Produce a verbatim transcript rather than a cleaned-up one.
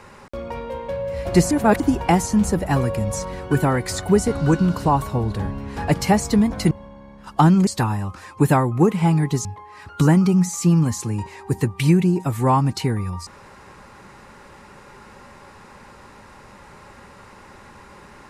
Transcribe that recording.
To serve out the essence of elegance with our exquisite wooden cloth holder, a testament to unleashed style with our wood hanger design, blending seamlessly with the beauty of raw materials.